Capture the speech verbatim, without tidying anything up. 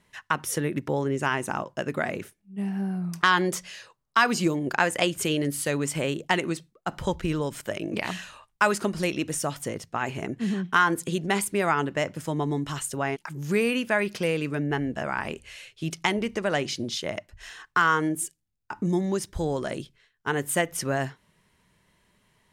absolutely bawling his eyes out at the grave. No. And I was young. I was eighteen and so was he. And it was a puppy love thing. Yeah. I was completely besotted by him. Mm-hmm. And he'd messed me around a bit before my mum passed away. I really very clearly remember, right, he'd ended the relationship and mum was poorly and I'd said to her,